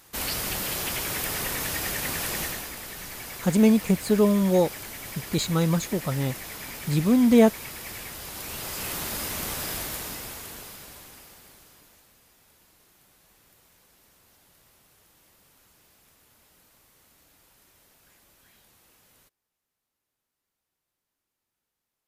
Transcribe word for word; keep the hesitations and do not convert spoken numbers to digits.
はじめに結論を言ってしまいましょうかね。自分でやっ